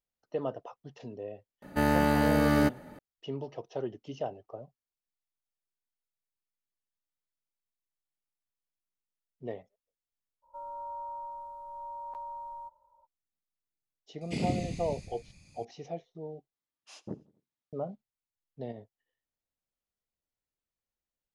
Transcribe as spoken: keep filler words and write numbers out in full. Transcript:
그때마다 바쁠 텐데 그럼 당연히 빈부격차를 느끼지 않을까요? 네. 지금 사회에서 없 없이 살 수 있지만 네.